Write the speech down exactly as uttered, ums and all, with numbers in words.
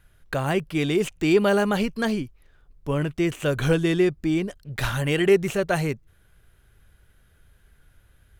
काय केलेस ते मला माहीत नाही, पण ते चघळलेले पेन घाणेरडे दिसत आहेत.